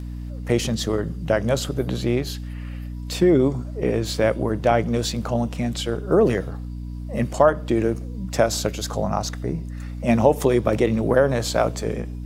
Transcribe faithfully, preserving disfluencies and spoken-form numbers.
patients who are diagnosed with the disease. Two is that we're diagnosing colon cancer earlier, in part due to tests such as colonoscopy, and hopefully by getting awareness out to